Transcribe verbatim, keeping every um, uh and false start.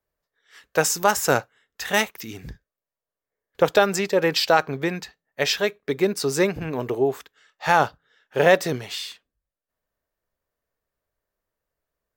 Das Wasser trägt ihn. Doch dann sieht er den starken Wind, erschrickt, beginnt zu sinken und ruft: Herr, rette mich!